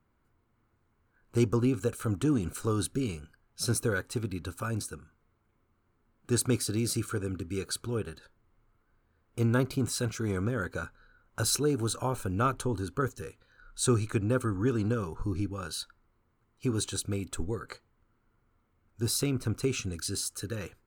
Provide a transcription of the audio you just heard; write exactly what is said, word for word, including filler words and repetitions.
They believe that from doing flows being, since their activity defines them. This makes it easy for them to be exploited. In nineteenth century America, a slave was often not told his birthday, so he could never really know who he was. He was just made to work. The same temptation exists today.